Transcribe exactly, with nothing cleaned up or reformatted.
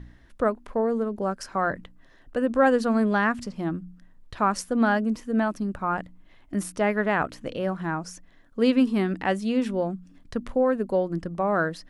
broke poor little Gluck's heart, but the brothers only laughed at him, tossed the mug into the melting pot, and staggered out to the alehouse, leaving him, as usual, to pour the gold into bars